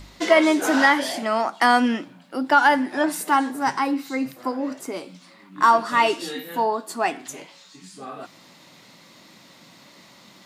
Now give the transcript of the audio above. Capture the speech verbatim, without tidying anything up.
We're going international. Um, we've got a Lufthansa A three forty, L H four twenty.